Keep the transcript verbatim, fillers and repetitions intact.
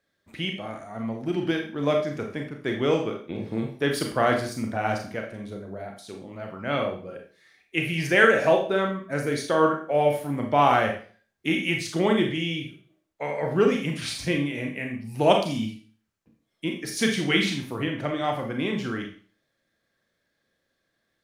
Peep, I, I'm a little bit reluctant to think that they will, but hmm they've surprised us in the past and kept things under wraps, so we'll never know. But if he's there to help them as they start off from the bye, it, it's going to be a, a really interesting and, and lucky situation for him coming off of an injury.